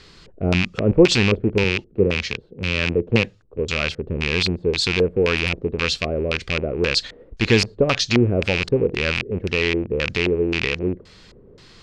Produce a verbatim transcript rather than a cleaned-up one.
Um, unfortunately, most people get anxious, and they can't close their eyes for ten years, and so, so therefore you have to diversify a large part of that risk. Because stocks do have volatility. They have intraday, they have daily, they have weekly.